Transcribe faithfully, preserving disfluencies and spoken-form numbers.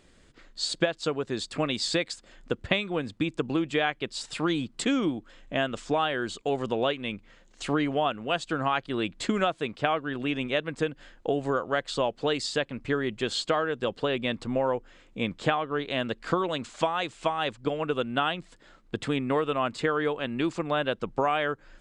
Spezza with his twenty-sixth. The Penguins beat the Blue Jackets three two, and the Flyers over the Lightning three one. Western Hockey League two nothing. Calgary leading Edmonton over at Rexall Place. Second period just started. They'll play again tomorrow in Calgary. And the curling five five going to the ninth between Northern Ontario and Newfoundland at the Brier.